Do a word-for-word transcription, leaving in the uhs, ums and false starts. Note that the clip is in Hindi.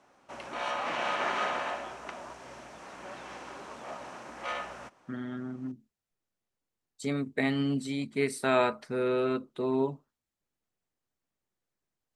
हम्म, चिंपैंजी के साथ तो